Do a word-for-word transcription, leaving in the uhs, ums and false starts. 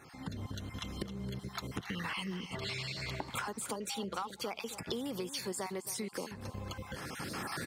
Mann, Konstantin braucht ja echt ewig für seine Züge.